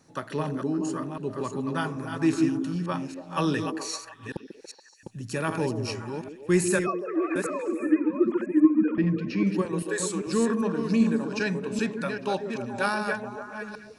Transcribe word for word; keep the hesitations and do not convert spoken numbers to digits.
clamorosa dopo la condanna definitiva all'ex. Dichiara Poggi. Questa è venticinque lo stesso giorno del millenovecentosettantotto in Italia.